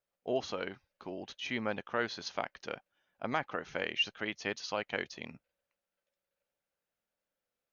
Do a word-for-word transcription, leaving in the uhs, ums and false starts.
also called tumor necrosis factor, a macrophage secreted cytokine.